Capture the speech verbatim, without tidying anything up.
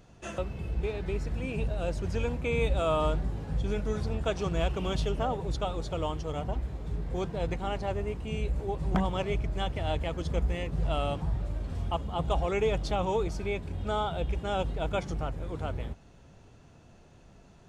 Basically Switzerland के Switzerland tourism का जो नया कमर्शियल था उसका उसका लॉन्च हो रहा था। वो दिखाना चाहते थे कि वो, वो हमारे लिए कितना क्या क्या कुछ करते हैं। आप, आपका हॉलिडे अच्छा हो इसलिए कितना कितना कष्ट उठाते उठाते हैं।